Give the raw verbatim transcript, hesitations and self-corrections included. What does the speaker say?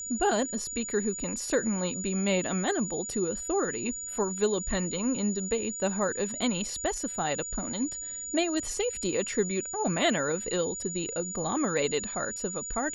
But a speaker who can certainly be made amenable to authority for vilipending in debate the heart of any specified opponent may with safety attribute all manner of ill to the agglomerated hearts of a party.